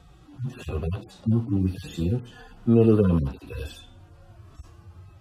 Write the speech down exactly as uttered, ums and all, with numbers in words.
observats improvisacions melodramàtiques.